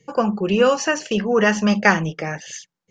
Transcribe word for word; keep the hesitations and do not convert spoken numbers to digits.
con curiosas figuras mecánicas.